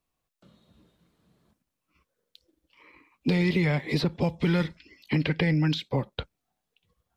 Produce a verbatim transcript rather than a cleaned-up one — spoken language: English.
The area is a popular entertainment spot.